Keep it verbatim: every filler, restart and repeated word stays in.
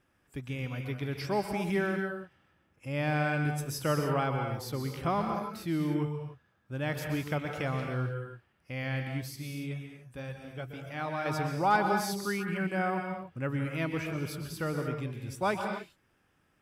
the game. I did get a trophy here, and it's the start of the rivalry. So we come to the next week on the calendar, and you see that you've got the allies and rivals screen here now. Whenever you ambush another superstar, they'll begin to dislike you.